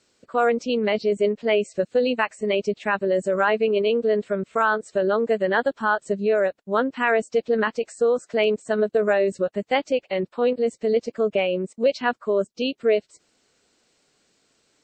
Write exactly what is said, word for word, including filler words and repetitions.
Quarantine measures in place for fully vaccinated travelers arriving in England from France for longer than other parts of Europe. One Paris diplomatic source claimed some of the rows were pathetic and pointless political games, which have caused deep rifts